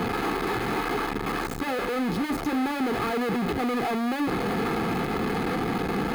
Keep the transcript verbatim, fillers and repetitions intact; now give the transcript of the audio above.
So in just a moment I will be coming on